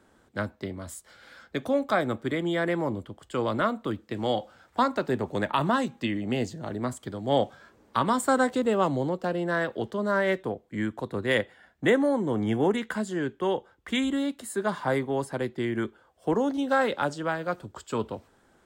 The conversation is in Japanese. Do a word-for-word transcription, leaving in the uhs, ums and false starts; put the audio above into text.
なっています。で、今回のプレミアレモンの特徴は何といっても、ファンタといえばこうね、甘いっていうイメージがありますけども、甘さだけでは物足りない大人へということで、レモンの濁り果汁とピールエキスが配合されているほろ苦い味わいが特徴と